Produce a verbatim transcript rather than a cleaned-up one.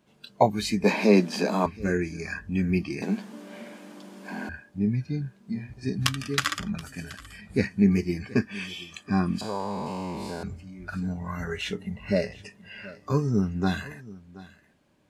Obviously the heads are very uh, Numidian. Uh, Numidian? Yeah, is it Numidian? What am I looking at? Yeah, Numidian. um, um, a more Irish looking head. Other than that,